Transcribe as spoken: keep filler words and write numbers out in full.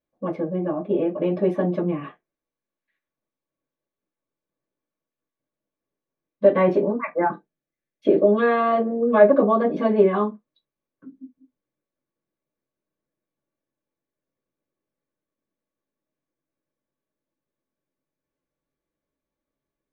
Ngoài trời hơi gió thì em bọn em thuê sân trong nhà. Đợt này chị cũng rảnh à? Chị cũng uh, ngoài pickleball ra chị chơi gì nữa không?